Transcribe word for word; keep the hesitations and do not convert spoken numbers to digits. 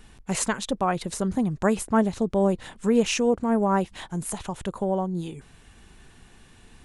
I snatched a bite of something, embraced my little boy, reassured my wife, and set off to call on you.